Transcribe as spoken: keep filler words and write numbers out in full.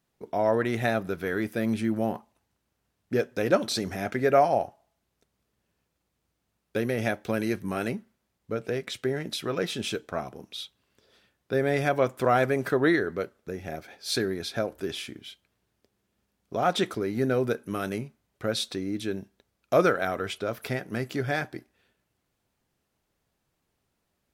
who already have the very things you want, yet they don't seem happy at all. They may have plenty of money, but they experience relationship problems. They may have a thriving career, but they have serious health issues. Logically, you know that money, prestige, and other outer stuff can't make you happy.